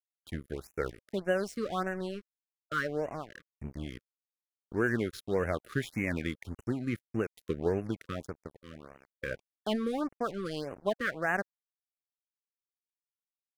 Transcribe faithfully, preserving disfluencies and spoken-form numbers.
two verse thirty. For those who honor me, I will honor. Indeed. We're going to explore how Christianity completely flipped the worldly concept of honor on its head. And more importantly, what that radical